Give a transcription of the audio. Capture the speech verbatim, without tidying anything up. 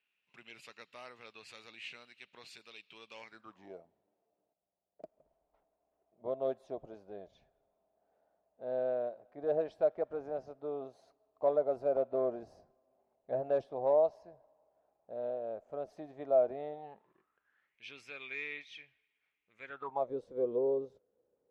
Primeiro secretário, vereador César Alexandre, que proceda a leitura da ordem do dia. Boa noite, senhor presidente. É, queria registrar aqui a presença dos colegas vereadores Ernesto Rossi, é, Francisco Vilarini, José Leite, vereador Mavilson Veloso,